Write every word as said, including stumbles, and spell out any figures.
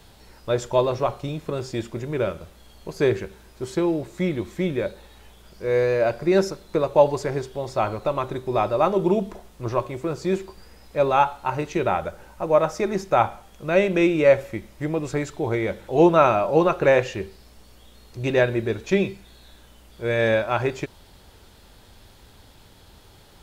na Escola Joaquim Francisco de Miranda. Ou seja, se o seu filho, filha, é, a criança pela qual você é responsável está matriculada lá no grupo, no Joaquim Francisco, é lá a retirada. Agora, se ele está na E M E I F Vilma dos Reis Correia ou na, ou na creche Guilherme Bertin, é, a retirada